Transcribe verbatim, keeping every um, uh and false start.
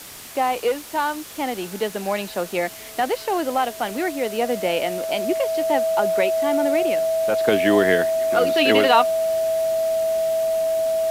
This guy is Tom Kennedy, who does the morning show here. Now, this show is a lot of fun. We were here the other day, and, and you guys just have a great time on the radio. That's because you were here. Oh, was, so you it did was, it all?